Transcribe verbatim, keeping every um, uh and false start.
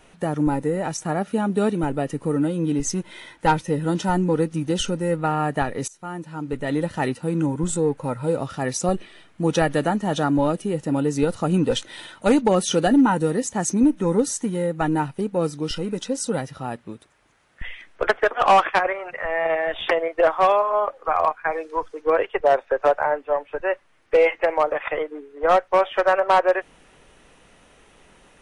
در اومده. از طرفی هم داریم البته کرونا انگلیسی در تهران چند مورد دیده شده و در اسفند هم به دلیل خریدهای نوروز و کارهای آخر سال مجددا تجمعاتی احتمال زیاد خواهیم داشت. آیا باز شدن مدارس تصمیم درستیه و نحوه بازگشایی به چه صورتی خواهد بود؟ به طبق آخرین شنیده ها و آخرین گفتگوهایی که در ستاد انجام شده به احتمال خیلی زیاد باز شدن مدارس